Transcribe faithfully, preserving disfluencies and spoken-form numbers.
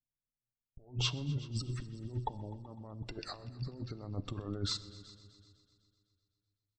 Paulson es definido como un amante ávido de la naturaleza.